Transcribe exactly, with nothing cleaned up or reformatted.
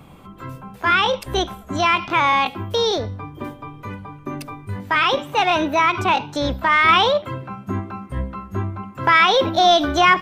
Five six ja thirty. Five seven ja thirty-five. Five eight ja